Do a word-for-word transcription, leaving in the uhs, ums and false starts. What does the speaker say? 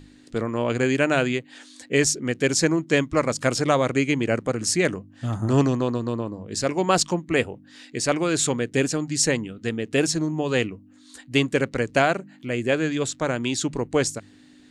pero no agredir a nadie, es meterse en un templo a rascarse la barriga y mirar para el cielo. Ajá. No, no, no, no, no, no, no. Es algo más complejo. Es algo de someterse a un diseño, de meterse en un modelo, de interpretar la idea de Dios para mí, su propuesta.